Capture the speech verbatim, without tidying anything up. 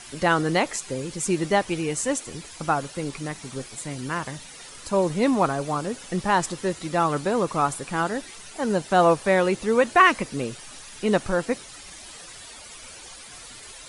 Down the next day to see the deputy assistant about a thing connected with the same matter. Told him what I wanted and passed a fifty dollar bill across the counter, and the fellow fairly threw it back at me. In a perfect